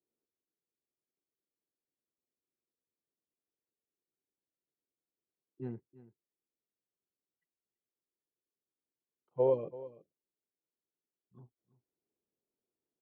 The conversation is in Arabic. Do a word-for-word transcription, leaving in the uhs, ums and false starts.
إمم. هو